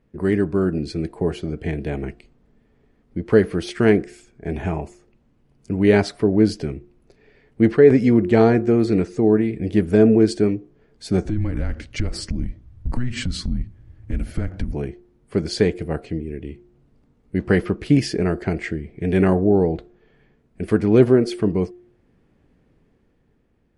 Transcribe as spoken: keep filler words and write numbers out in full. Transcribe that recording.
greater burdens in the course of the pandemic. We pray for strength and health, and we ask for wisdom. We pray that you would guide those in authority and give them wisdom so that they might act justly, graciously, and effectively for the sake of our community. We pray for peace in our country and in our world, and for deliverance from both